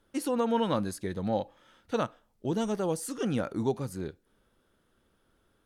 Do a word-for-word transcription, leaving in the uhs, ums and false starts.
いそうなものなんですけれども、ただ織田方はすぐには動かず、